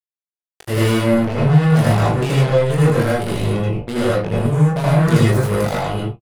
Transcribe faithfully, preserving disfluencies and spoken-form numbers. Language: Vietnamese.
Thì cũng là học kia thôi, chứ thực ra thì bây giờ cũng có nhiều cái lựa chọn